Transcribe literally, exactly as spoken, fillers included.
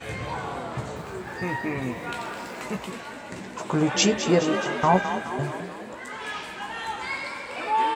включи первый канал.